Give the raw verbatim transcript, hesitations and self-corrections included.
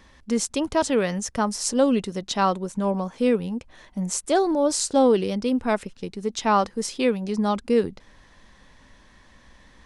Distinct utterance comes slowly to the child with normal hearing, and still more slowly and imperfectly to the child whose hearing is not good.